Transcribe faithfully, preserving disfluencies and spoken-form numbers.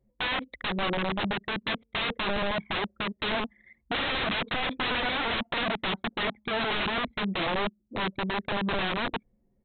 Test करने में मतलब टेस्ट करने में हेल्प करते हैं। चॉइस बनाना है आपको हिसाब से पाँच किलो से डाली वेजिटेबल को बनाना